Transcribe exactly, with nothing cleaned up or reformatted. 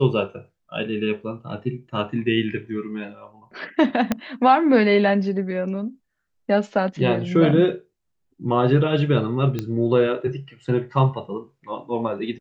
O zaten. Aileyle yapılan tatil tatil değildir diyorum yani ben buna. Var mı böyle eğlenceli bir anın yaz Yani tatillerinden? şöyle maceracı bir anım var. Biz Muğla'ya dedik ki bu sene bir kamp atalım. No- Normalde gidip